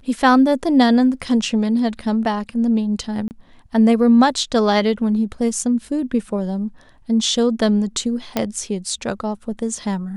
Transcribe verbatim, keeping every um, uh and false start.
He found that the nun and the countryman had come back in the meantime, and they were much delighted when he placed some food before them and showed them the two heads he had struck off with his hammer.